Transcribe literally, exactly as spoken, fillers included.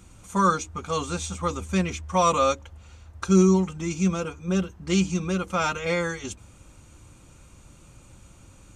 First, because this is where the finished product, cooled, dehumid- dehumidified air is